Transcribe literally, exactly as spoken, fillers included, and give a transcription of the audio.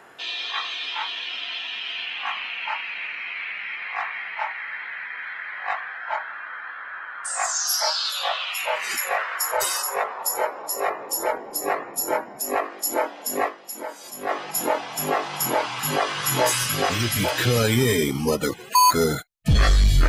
Yippee-ki-yay, motherfucker.